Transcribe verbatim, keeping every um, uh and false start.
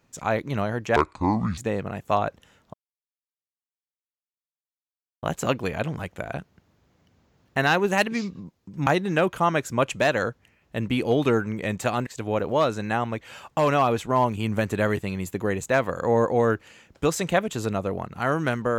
I, you know, I heard Jack Kirby's name and I thought, well, that's ugly. I don't like that. And I was had to be, I didn't know comics much better and be older and, and to understand what it was. And now I'm like, oh no, I was wrong. He invented everything and he's the greatest ever. Or, or Bill Sienkiewicz is another one. I remember